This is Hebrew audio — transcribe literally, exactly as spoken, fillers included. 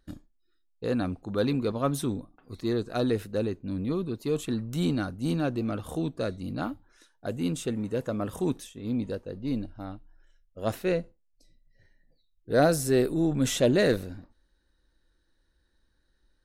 כן, המקובלים גם רמזו, אותיות א', ד', נ', י', אותיות של דינה, דינה דמלכותא דינה, הדין של מידת המלכות, שהיא מידת הדין הרפה, ואז הוא משלב